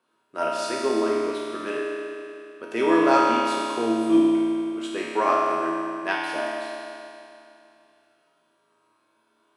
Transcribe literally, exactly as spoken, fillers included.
Not a single light was permitted, but they were allowed to eat some cold food, which they brought in their knapsacks.